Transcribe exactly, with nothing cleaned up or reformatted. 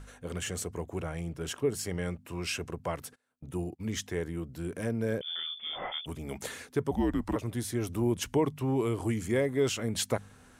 A Renascença procura ainda esclarecimentos por parte do Ministério de Ana Godinho. Tempo agora para as notícias do desporto. Rui Viegas, em destaque.